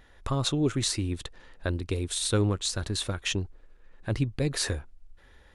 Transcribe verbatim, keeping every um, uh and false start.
Parcel was received and gave so much satisfaction, and he begs her,